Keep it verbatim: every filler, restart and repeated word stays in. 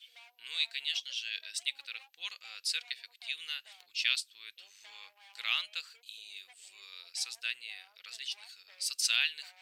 Ну и, конечно же, с некоторых пор э, церковь активно участвует в грантах и в создании различных э, социальных